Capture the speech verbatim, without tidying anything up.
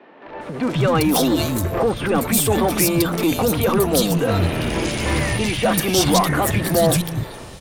Deviens un héros, construis un puissant empire et conquiert le monde. Télécharge Game of War gratuitement